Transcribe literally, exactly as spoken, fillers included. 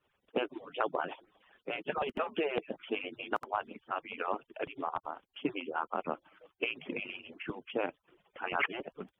ကိုရောက်ပါတယ်အဲကျွန်တော်ရောက်တဲ့အခြေအနေတော့ဝါနေစားပြီးတော့အဲ့ဒီမှာဖြစ်နေတာကတော့အင်းကြီးဖြိုးဖြက်ထားရတယ်